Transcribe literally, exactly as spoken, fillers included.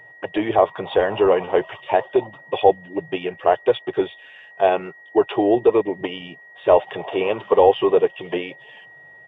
I do have concerns around how protected the hub would be in practice, because um, we're told that it'll be self-contained, but also that it can be